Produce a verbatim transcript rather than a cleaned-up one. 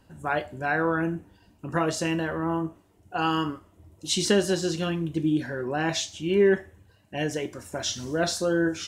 Viren. I'm probably saying that wrong. Um, she says this is going to be her last year as a professional wrestler.